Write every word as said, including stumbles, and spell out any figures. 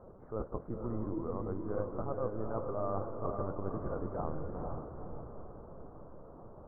takhle stovky polírů, jo, takže tahle změna byla celkem jako radikální.